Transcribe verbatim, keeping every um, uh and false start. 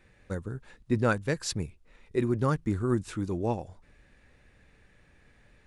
however, did not vex me. It would not be heard through the wall.